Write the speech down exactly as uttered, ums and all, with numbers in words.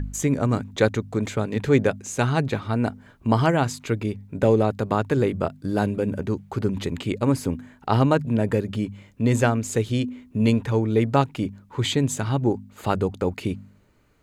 ꯏꯪ ꯑꯃ ꯆꯥꯇ꯭ꯔꯨꯛ ꯀꯨꯟꯊ꯭ꯔꯥ ꯅꯤꯊꯣꯏꯗ ꯁꯥꯍ ꯖꯍꯥꯟꯅ ꯃꯍꯥꯔꯥꯁꯇ꯭ꯔꯒꯤ ꯗꯧꯂꯥꯇꯥꯕꯥꯗꯇ ꯂꯩꯕ ꯂꯥꯟꯕꯟ ꯑꯗꯨ ꯈꯨꯗꯨꯝ ꯆꯟꯈꯤ ꯑꯃꯁꯨꯡ ꯑꯍꯃꯗꯅꯒꯔꯒꯤ ꯅꯤꯖꯥꯝ ꯁꯥꯍꯤ ꯅꯤꯡꯊꯧ ꯂꯩꯕꯥꯛꯀꯤ ꯍꯨꯁꯦꯟ ꯁꯥꯍꯕꯨ ꯐꯥꯗꯣꯛ ꯇꯧꯈꯤ꯫